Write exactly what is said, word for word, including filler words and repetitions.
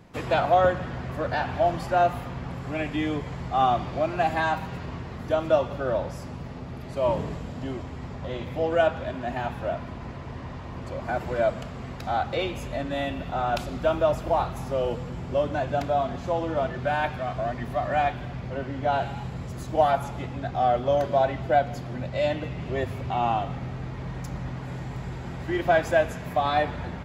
Hit that hard. For at-home stuff, we're gonna do um, one and a half dumbbell curls. So do a full rep and a half rep. So halfway up, uh, eight, and then uh, some dumbbell squats. So loading that dumbbell on your shoulder, on your back, or on your front rack, whatever you got. Some squats, getting our lower body prepped. We're gonna end with um, three to five sets, five